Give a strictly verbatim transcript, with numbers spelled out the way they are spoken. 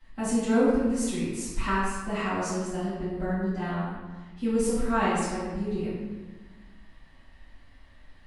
As he drove through the streets, past the houses that had been burned down, he was surprised by the beauty